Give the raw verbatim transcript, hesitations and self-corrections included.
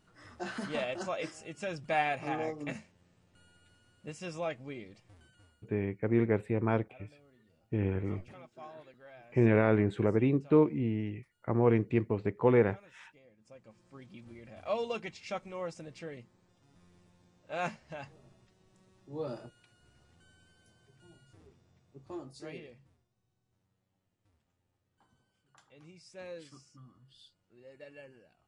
Yeah, it's like it's it says bad hack. This is like weird. De Gabriel García Márquez, el general en su laberinto y amor en tiempos de cólera. It's like a freaky weird hack. Oh, look, it's Chuck Norris in a tree. What? I can't see. Right here. And he says,